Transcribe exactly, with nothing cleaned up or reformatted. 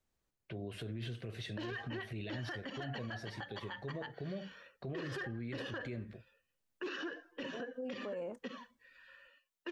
tus servicios profesionales como freelancer. Cuéntame esa situación. ¿Cómo, cómo, cómo distribuyes tu tiempo? Y pues,